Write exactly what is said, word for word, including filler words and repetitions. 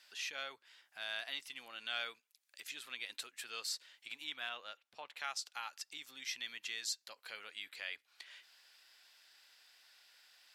the show, uh, anything you want to know. If you just want to get in touch with us, you can email at podcast at evolution images dot co dot uk.